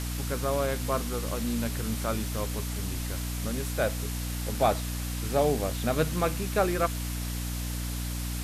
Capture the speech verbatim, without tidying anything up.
pokazała, jak bardzo oni nakręcali to pod publikę. No niestety. Popatrz, zauważ, nawet Magical i Rafał